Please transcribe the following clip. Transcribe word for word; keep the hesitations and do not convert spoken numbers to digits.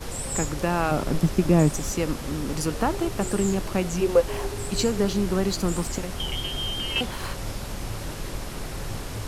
когда достигаются все результаты, которые необходимы, и человек даже не говорит, что он был в терапии.